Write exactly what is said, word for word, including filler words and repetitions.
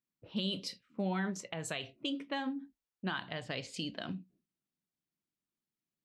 paint forms as I think them, not as I see them.